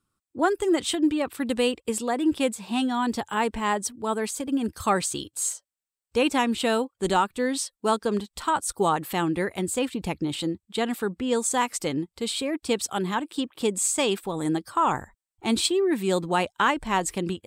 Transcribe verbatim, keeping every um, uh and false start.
One thing that shouldn't be up for debate is letting kids hang on to iPads while they're sitting in car seats. Daytime show The Doctors welcomed Tot Squad founder and safety technician Jennifer Beal Saxton to share tips on how to keep kids safe while in the car. And she revealed why iPads can be